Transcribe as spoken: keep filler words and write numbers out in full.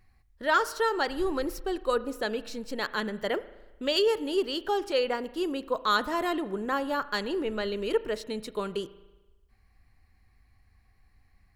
రాష్ట్ర మరియు మున్సిపల్ కోడ్ని సమీక్షించిన అనంతరం, మేయర్ని రీకాల్ చేయడానికి మీకు ఆధారాలు ఉన్నాయా అని మిమ్మల్ని మీరు ప్రశ్నించుకోండి.